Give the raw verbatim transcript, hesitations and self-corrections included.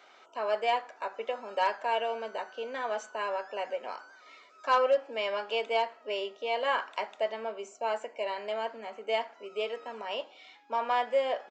තව දෙයක් අපිට හොඳාකාරවම දකින්න අවස්ථාවක් ලැබෙනවා. කවුරුත් මේ වගේ දෙයක් වෙයි කියලා ඇත්තටම විශ්වාස කරන්නවත් නැති දෙයක් විදියට තමයි මම අද